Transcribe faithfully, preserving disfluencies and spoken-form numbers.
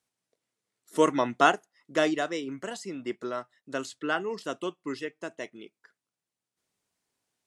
Formen part gairebé imprescindible dels plànols de tot projecte tècnic.